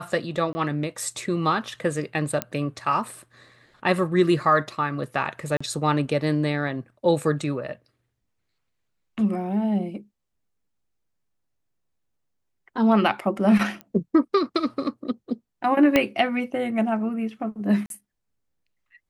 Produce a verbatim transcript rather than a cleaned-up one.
that you don't want to mix too much because it ends up being tough. I have a really hard time with that because I just want to get in there and overdo it. Right. I want that problem. I want to make everything and have all these problems.